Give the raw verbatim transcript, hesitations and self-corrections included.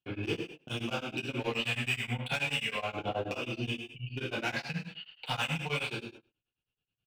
Ben dedim organize yumurtayla yiyorlar galiba. İzle, izle denersin. Tahin boyası